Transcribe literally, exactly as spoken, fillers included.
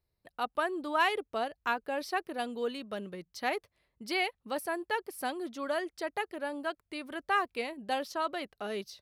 अपन दुआरि पर आकर्षक रंगोली बनबैत छथि जे वसन्तक सङ्ग जुड़ल चटक रङ्गक तीव्रताकेँ दर्शयबैत अछि।